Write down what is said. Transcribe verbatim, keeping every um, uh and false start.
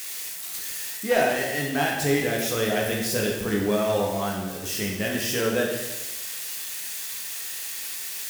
Yeah, and Matt Tate actually, I think, said it pretty well on the Shane Dennis show that